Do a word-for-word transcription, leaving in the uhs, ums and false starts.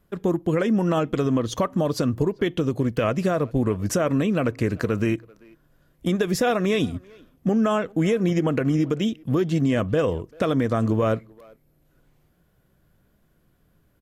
பொறுப்புகளை முன்னாள் பிரதமர் ஸ்காட் மாரிசன் பொறுப்பேற்றது குறித்த அதிகாரப்பூர்வ விசாரணை நடக்க இருக்கிறது. இந்த விசாரணையை முன்னாள் உயர் நீதிமன்ற நீதிபதி வெர்ஜீனியா பெல் தலைமை தாங்குவார்.